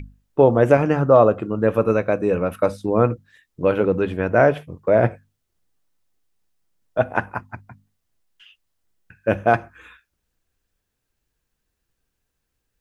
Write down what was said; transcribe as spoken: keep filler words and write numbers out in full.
Pô, mas a nerdola que não levanta da cadeira, vai ficar suando igual jogador de verdade, pô? Qual é?